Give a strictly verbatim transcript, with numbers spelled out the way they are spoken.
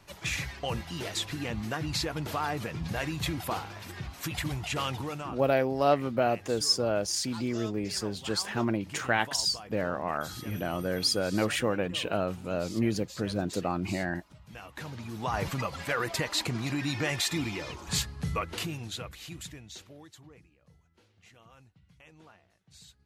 On E S P N ninety-seven point five and ninety-two point five, featuring John Granado. What I love about this uh, C D release is just how many tracks there are. You know, there's uh, no shortage of uh, music presented on here. Now coming to you live from the Veritex Community Bank Studios, the kings of Houston Sports Radio, John and Lance.